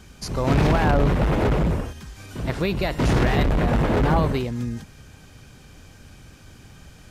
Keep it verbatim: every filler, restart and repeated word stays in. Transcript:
It's going well. If we get Dread, that'll be am